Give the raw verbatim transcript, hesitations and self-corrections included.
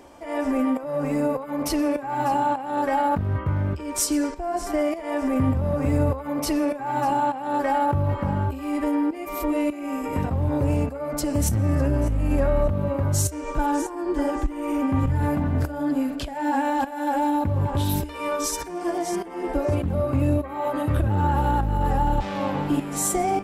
and we know you want to ride out. It's your birthday and we know you want to ride out. Even if we only go to the studio, sit under brinjak on your couch. Feels good, but we know you wanna cry out. You say